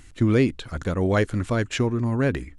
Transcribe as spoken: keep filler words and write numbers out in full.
Too late. I've got a wife and five children already.